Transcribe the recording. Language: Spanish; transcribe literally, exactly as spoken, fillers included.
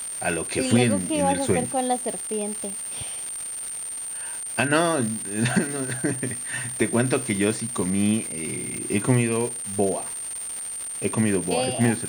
a lo que Y fui luego, en, ¿qué en ibas el a hacer sueño. con la serpiente? Ah, no, no, te cuento que yo sí comí, eh, he comido boa, he comido boa, he Eh, comido